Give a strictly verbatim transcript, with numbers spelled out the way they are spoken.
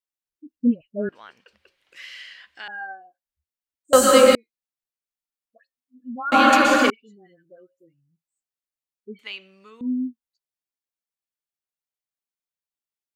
Third one. Uh, so they, my interpretation of those things is they move